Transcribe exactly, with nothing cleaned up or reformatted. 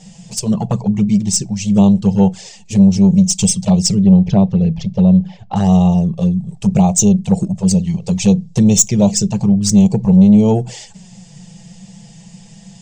Jsou naopak období, kdy si užívám toho, že můžu víc času trávit s rodinou, přáteli, přítelem a tu práci trochu upozadňuju. Takže ty misky vah se tak různě jako proměňujou.